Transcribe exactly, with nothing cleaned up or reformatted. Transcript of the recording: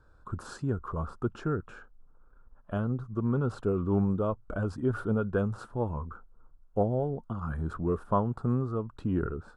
could see across the church, and the minister loomed up as if in a dense fog. All eyes were fountains of tears.